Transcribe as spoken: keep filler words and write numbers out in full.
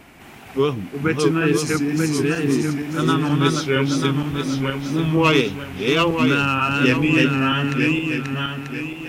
ubetinaje ubetinaje kana no na na mumoye ya wa ya mi ya